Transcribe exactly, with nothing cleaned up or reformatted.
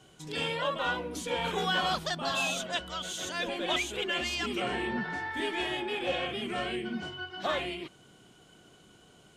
Hoe het sukkels zijn gespineerd.